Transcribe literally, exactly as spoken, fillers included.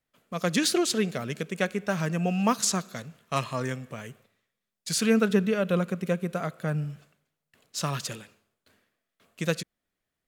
Maka justru seringkali ketika kita hanya memaksakan hal-hal yang baik, justru yang terjadi adalah ketika kita akan salah jalan. Kita